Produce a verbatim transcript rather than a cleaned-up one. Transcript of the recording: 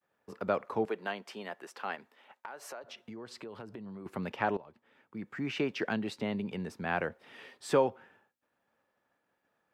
about COVID nineteen at this time. As such, your skill has been removed from the catalog. We appreciate your understanding in this matter. So